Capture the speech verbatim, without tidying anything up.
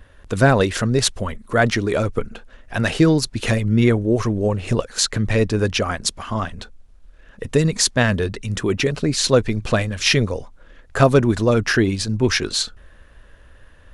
The valley from this point gradually opened, and the hills became mere water-worn hillocks compared to the giants behind. It then expanded into a gently sloping plain of shingle, covered with low trees and bushes.